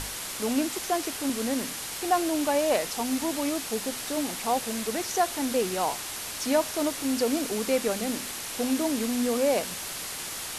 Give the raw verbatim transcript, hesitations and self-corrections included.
농림축산식품부는 희망농가의 정부 보유 보급종 벼 공급을 시작한 데 이어 지역선호 품종인 오대벼는 공동 육묘에